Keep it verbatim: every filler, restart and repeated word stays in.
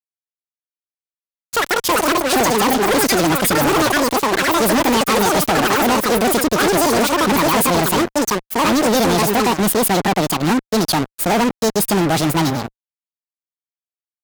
Они уверены, что жестоко несли свои проповедь огнем и мечом, словом и истинным Божьим знамением.